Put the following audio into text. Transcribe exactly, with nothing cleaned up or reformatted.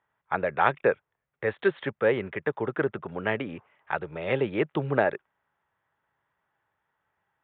அந்த doctor test ஸ்ட்ரிப்பை என்கிட்ட கொடுக்கறதுக்கு முன்னாடி அது மேலேயே தும்முனாரு.